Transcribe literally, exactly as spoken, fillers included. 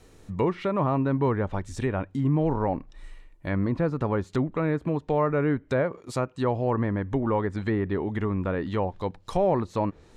Börsen och handeln börjar faktiskt redan imorgon. Intresset har varit stort bland er småsparare där ute, så att jag har med mig bolagets vd och grundare Jacob Karlsson.